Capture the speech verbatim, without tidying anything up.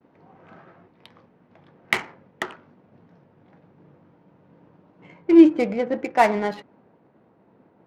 Листик для запекания наших